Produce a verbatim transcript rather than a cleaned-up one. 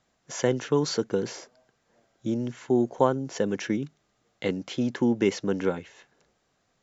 Central Circus Yin Foh Kuan Cemetery and T two Basement Drive